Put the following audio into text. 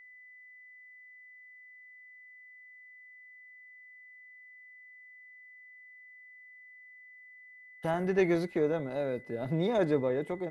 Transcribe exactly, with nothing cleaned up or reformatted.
Kendi de gözüküyor değil mi? Evet ya. Niye acaba ya? Çok